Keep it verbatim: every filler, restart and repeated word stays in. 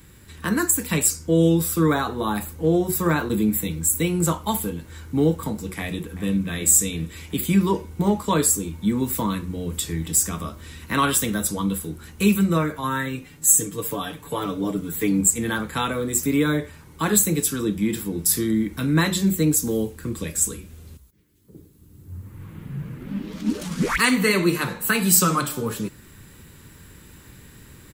And that's the case all throughout life, all throughout living things. Things are often more complicated than they seem. If you look more closely, you will find more to discover. And I just think that's wonderful. Even though I simplified quite a lot of the things in an avocado in this video, I just think it's really beautiful to imagine things more complexly. And there we have it. Thank you so much for watching.